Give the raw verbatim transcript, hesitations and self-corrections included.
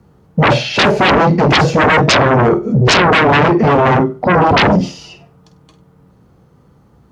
La chefferie est assurée par le Dembélé et le Koulibaly.